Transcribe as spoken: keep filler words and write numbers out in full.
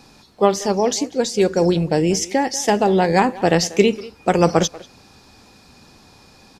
Qualsevol situació que ho impedisca s'ha d'al·legar per escrit per la persona.